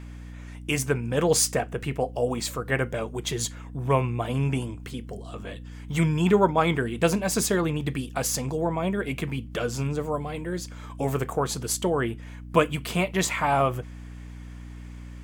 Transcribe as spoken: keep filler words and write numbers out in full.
is the middle step that people always forget about, which is reminding people of it. You need a reminder. It doesn't necessarily need to be a single reminder. It can be dozens of reminders over the course of the story, but you can't just have